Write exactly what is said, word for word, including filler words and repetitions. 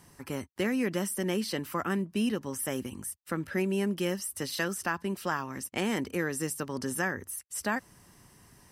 They're your destination for unbeatable savings. From premium gifts to show-stopping flowers and irresistible desserts. Start